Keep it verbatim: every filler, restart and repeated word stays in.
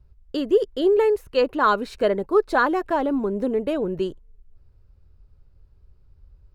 ఇది ఇన్లైన్ స్కేట్ల ఆవిష్కరణకు చాలా కాలం ముందు నుండే ఉంది.